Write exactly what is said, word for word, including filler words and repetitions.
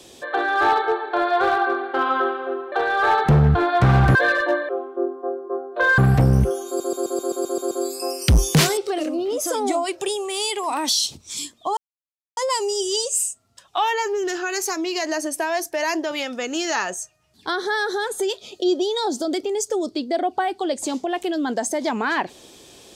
Ay, permiso. Yo voy primero, Ash. Hola, amiguis. Hola, mis mejores amigas, las estaba esperando, bienvenidas. Ajá, ajá, sí. Y dinos, ¿dónde tienes tu boutique de ropa de colección por la que nos mandaste a llamar?